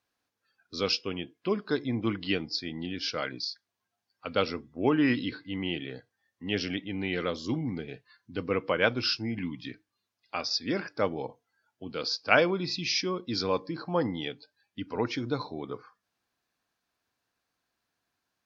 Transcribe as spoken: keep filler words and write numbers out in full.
за что не только индульгенции не лишались, а даже более их имели, нежели иные разумные, добропорядочные люди, а сверх того удостаивались еще и золотых монет и прочих доходов.